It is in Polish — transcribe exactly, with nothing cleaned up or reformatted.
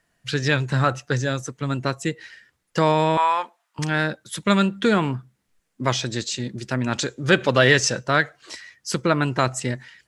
Przedziałem temat i powiedziałem o suplementacji, to suplementują wasze dzieci witaminami, czy wy podajecie, tak? Suplementację.